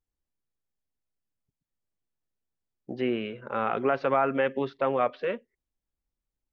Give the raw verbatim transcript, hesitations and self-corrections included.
जी। आ, अगला सवाल मैं पूछता हूँ आपसे।